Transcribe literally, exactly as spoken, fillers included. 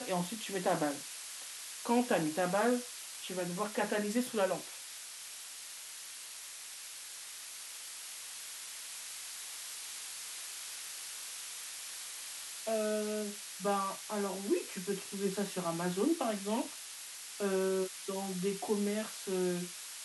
et ensuite tu mets ta balle. Quand tu as mis ta balle, tu vas devoir catalyser sous la lampe. Euh, ben, alors oui, tu peux trouver ça sur Amazon par exemple, euh, dans des commerces... euh,